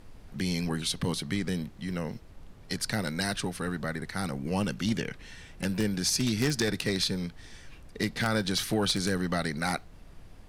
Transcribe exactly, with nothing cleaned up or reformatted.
being where you're supposed to be, then, you know, it's kind of natural for everybody to kind of want to be there. And then to see his dedication, it kind of just forces everybody not